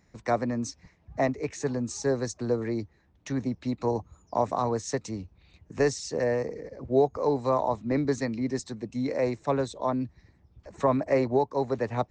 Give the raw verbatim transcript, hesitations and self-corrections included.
of governance and excellent service delivery to the people of our city. This uh, walkover of members and leaders to the D A follows on from a walkover that happened